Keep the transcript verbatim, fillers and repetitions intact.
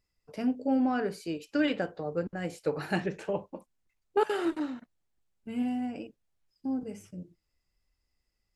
天候もあるし、一人だと危ないしとかなるとねえ、そうですね。